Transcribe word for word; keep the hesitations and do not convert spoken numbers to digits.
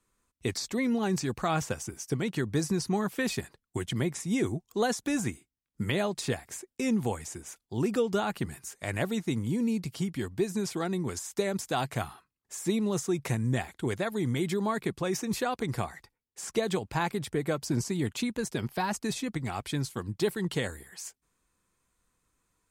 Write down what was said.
It streamlines your processes to make your business more efficient, which makes you less busy. Mail checks, invoices, legal documents, and everything you need to keep your business running with Stamps dot com. Seamlessly connect with every major marketplace and shopping cart. Schedule package pickups and see your cheapest and fastest shipping options from different carriers.